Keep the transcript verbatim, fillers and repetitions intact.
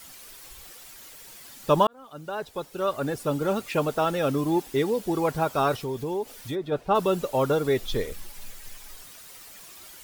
તમારા અંદાજપત્ર અને સંગ્રહ ક્ષમતાને અનુરૂપ એવો પુરવઠાકાર શોધો જે જથ્થાબંધ ઓર્ડર વેચશે.